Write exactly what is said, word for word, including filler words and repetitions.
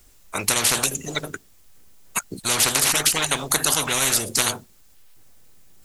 انت لو شديت حيلك، لو شديت حيلك شويه ممكن تاخد جوائز وبتاع.